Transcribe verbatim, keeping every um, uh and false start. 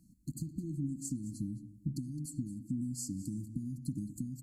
A couple of weeks later, Dan's wife Lucy gave birth to their first